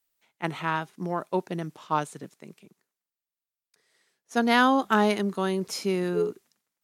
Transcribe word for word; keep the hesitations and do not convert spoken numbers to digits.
and have more open and positive thinking. So now I am going to